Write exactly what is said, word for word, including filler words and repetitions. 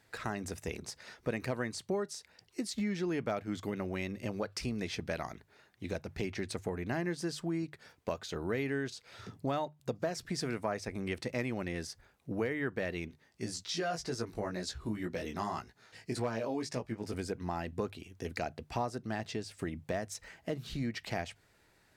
kinds of things. But in covering sports, it's usually about who's going to win and what team they should bet on. You got the Patriots or forty-niners this week, Bucks or Raiders. Well, the best piece of advice I can give to anyone is where you're betting is just as important as who you're betting on. It's why I always tell people to visit MyBookie. They've got deposit matches, free bets, and huge cash